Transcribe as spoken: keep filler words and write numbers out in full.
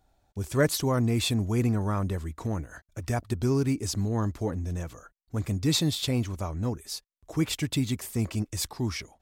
With threats to our nation waiting around every corner, adaptability is more important than ever. When conditions change without notice, quick strategic thinking is crucial.